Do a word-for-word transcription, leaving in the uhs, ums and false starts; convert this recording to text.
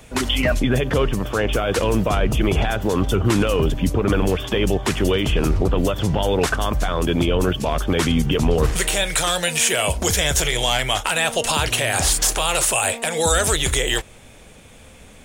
I'm the G M. He's the head coach of a franchise owned by Jimmy Haslam, so who knows? If you put him in a more stable situation with a less volatile compound in the owner's box, maybe you get more. The Ken Carman Show with Anthony Lima on Apple Podcasts, Spotify, and wherever you get your